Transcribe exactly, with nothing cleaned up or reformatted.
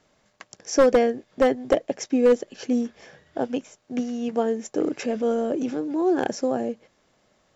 so then then that experience actually uh, makes me wants to travel even more lah so I